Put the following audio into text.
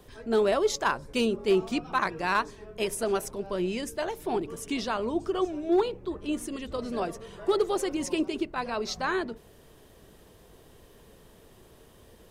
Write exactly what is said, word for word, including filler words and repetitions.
Não é o Estado. Quem tem que pagar é, são as companhias telefônicas, que já lucram muito em cima de todos nós. Quando você diz quem tem que pagar o Estado...